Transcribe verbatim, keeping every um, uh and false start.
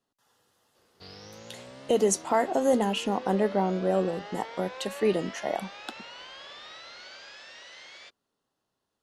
It is part of the National Underground Railroad network to Freedom Trail.